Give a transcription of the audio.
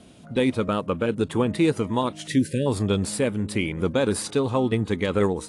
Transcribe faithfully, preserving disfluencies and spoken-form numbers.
Date about the bed: the twentieth of March two thousand seventeen. The bed is still holding together, or